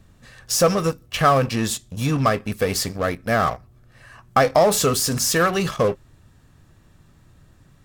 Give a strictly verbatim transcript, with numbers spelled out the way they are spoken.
some of the challenges you might be facing right now. I also sincerely hope